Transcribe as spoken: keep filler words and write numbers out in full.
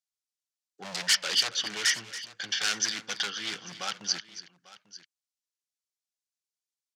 Um den Speicher zu löschen, entfernen Sie die Batterie und warten Sie.